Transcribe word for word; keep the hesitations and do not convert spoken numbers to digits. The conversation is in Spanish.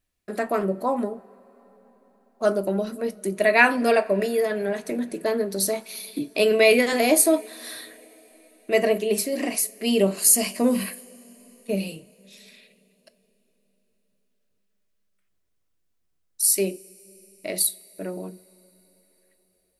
cuenta cuando como. Cuando como me estoy tragando la comida, no la estoy masticando, entonces en medio de eso me tranquilizo y respiro. O sea, es como que sí, eso, pero bueno.